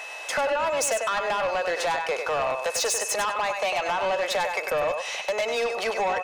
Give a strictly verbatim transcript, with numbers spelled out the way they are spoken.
Charlie on, you said, I'm not a leather jacket girl. That's just, it's not my thing. I'm not a leather jacket girl. And then you, you wore it